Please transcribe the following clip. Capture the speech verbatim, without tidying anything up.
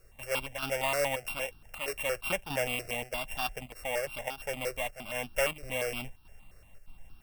later down the line when credit card chip money again, that's happened before, so hopefully maybe I can earn thirty million